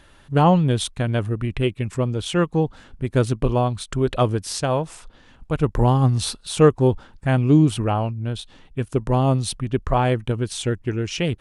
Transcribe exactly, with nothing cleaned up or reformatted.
Roundness can never be taken from the circle because it belongs to it of itself, but a bronze circle can lose roundness if the bronze be deprived of its circular shape.